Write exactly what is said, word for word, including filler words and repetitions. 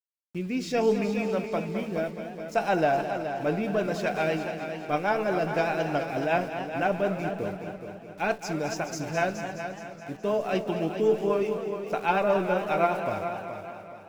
Hindi siya humingi ng paglingat sa ala maliban na siya ay pangangalagaan ng ala laban dito at sinasaksihan. Ito ay tumutukoy sa araw ng Arafah